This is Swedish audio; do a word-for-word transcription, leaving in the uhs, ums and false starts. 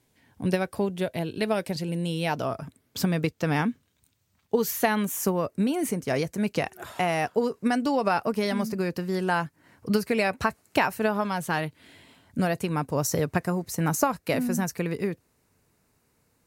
Om det var Kodjo, eller det var kanske Linnea då, som jag bytte med. Och sen så minns inte jag jättemycket. Eh, och, men då var okej, okay, jag måste gå ut och vila. Och då skulle jag packa, för då har man så här några timmar på sig att packa ihop sina saker. Mm. För sen skulle vi ut